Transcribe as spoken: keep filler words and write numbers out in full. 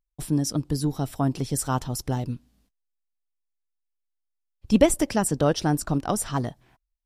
offenes und besucherfreundliches Rathaus bleiben. Die beste Klasse Deutschlands kommt aus Halle.